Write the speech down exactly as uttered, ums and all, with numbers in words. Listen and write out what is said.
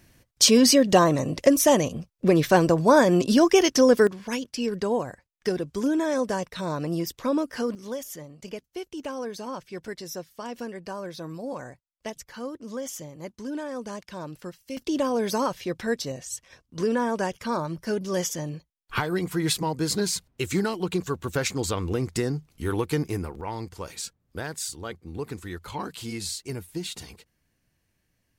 Choose your diamond and setting. When you find the one, you'll get it delivered right to your door. Go to Blue Nile dot com and use promo code LISTEN to get fifty dollars off your purchase of five hundred dollars or more. That's code LISTEN at Blue Nile dot com for fifty dollars off your purchase. Blue Nile dot com, code LISTEN. Hiring for your small business? If you're not looking for professionals on LinkedIn, you're looking in the wrong place. That's like looking for your car keys in a fish tank.